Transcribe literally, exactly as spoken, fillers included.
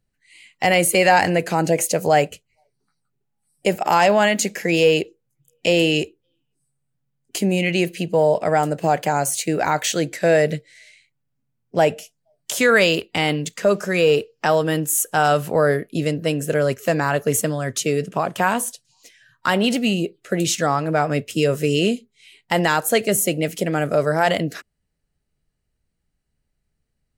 And I say that in the context of like, if I wanted to create a community of people around the podcast who actually could like curate and co-create elements of, or even things that are like thematically similar to the podcast, I need to be pretty strong about my P O V. And that's like a significant amount of overhead and